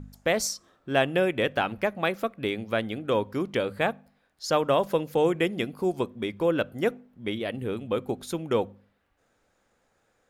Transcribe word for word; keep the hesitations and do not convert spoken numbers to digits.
Space là nơi để tạm các máy phát điện và những đồ cứu trợ khác, sau đó phân phối đến những khu vực bị cô lập nhất, bị ảnh hưởng bởi cuộc xung đột.